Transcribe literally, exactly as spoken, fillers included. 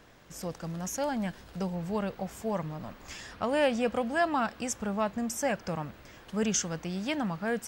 відсотками населення договори оформлено. Але є проблема із приватним сектором. Вирішувати її намагаються